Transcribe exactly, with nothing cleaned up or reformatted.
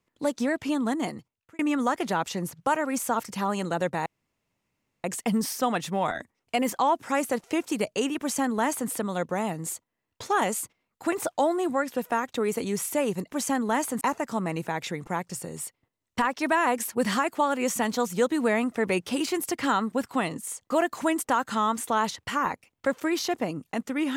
Like European linen, premium luggage options, buttery soft Italian leather bags, and so much more. And is all priced at fifty to eighty percent less than similar brands. Plus, Quince only works with factories that use safe and percent less than ethical manufacturing practices. Pack your bags with high-quality essentials you'll be wearing for vacations to come with Quince. Go to quince dot com slash pack for free shipping and three